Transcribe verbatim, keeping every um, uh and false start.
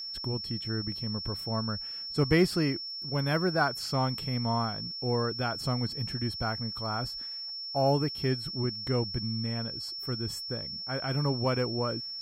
school teacher who became a performer. So basically, whenever that song came on or that song was introduced back in class, all the kids would go bananas for this thing. I, I don't know what it was.